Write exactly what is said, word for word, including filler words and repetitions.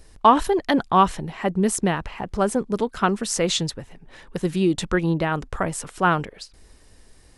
Often and often had Miss Mapp had pleasant little conversations with him, with a view to bringing down the price of flounders.